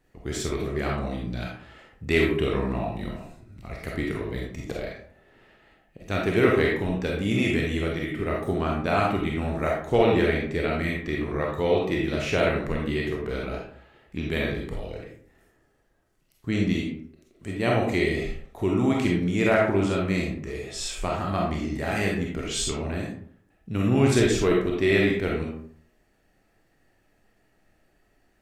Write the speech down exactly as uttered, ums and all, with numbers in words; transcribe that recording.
Questo lo troviamo in Deuteronomio, al capitolo ventitré. E tant'è vero che ai contadini veniva addirittura comandato di non raccogliere interamente i loro raccolti e di lasciare un po' indietro per il bene dei poveri. Quindi vediamo che colui che miracolosamente sfama migliaia di persone non usa i suoi poteri per